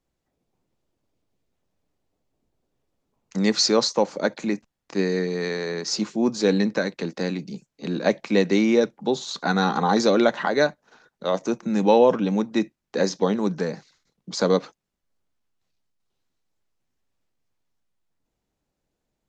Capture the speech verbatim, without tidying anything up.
نفسي يا اسطى في اكله آه، سي فود زي اللي انت اكلتها لي دي. الاكله ديت بص، انا انا عايز اقول لك حاجه، اعطتني باور لمده اسبوعين قدام بسببها.